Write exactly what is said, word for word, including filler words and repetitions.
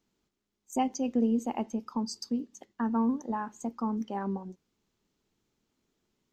Cette église a été construite avant la Seconde Guerre mondiale.